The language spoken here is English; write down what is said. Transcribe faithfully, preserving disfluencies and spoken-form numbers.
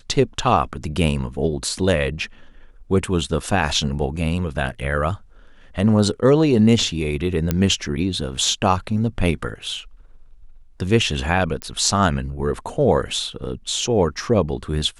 tip-top at the game of Old Sledge, which was the fashionable game of that era, and was early initiated in the mysteries of stocking the papers. The vicious habits of Simon were, of course, a sore trouble to his